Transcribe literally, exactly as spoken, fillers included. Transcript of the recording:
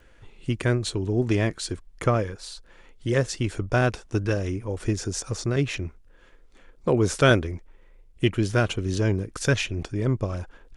He cancelled all the acts of Caius, yet he forbade the day of his assassination. Notwithstanding, it was that of his own accession to the empire